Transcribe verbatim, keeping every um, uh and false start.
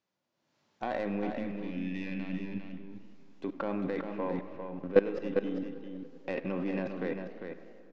I am waiting for Leonardo to come back from Velocity at Novena Square.